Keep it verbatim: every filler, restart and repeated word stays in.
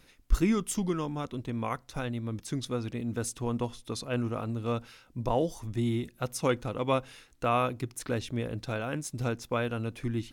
Prio zugenommen hat und den Marktteilnehmern bzw. den Investoren doch das ein oder andere Bauchweh erzeugt hat. Aber da gibt es gleich mehr in Teil eins. In Teil zwei dann natürlich